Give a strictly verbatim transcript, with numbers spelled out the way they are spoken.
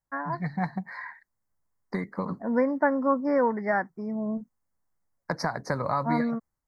देखो। बिन पंखों की उड़ जाती हूँ। अच्छा चलो अभी। हम